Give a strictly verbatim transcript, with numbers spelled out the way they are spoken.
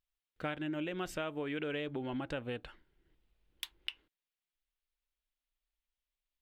Kar neno le ma Tsavo yudore e boma ma Taveta.